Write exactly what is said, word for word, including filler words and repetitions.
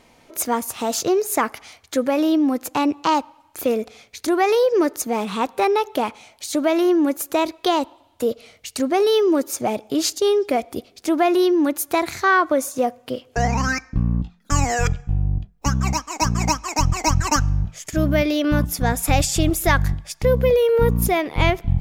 Was hast du im Sack? Strubeli muss ein Äpfel. Strubeli muss, wer hat denn gegeben? Strubeli muss der Götti. Strubeli muss, wer ist dein Götti? Strubeli muss der Kabusjacke. Strubeli muss, was hast du im Sack? Strubeli muss ein Äpfel.